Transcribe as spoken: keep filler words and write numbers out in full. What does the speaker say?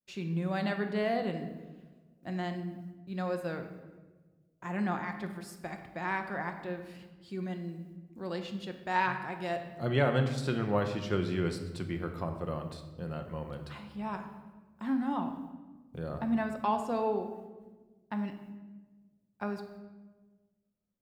she knew I never did, and and then, you know, as a, I don't know, act of respect back or act of human relationship back, I get... Um, yeah, I'm interested in why she chose you as to be her confidant in that moment. Yeah, I don't know. Yeah. I mean, I was also, I mean, I was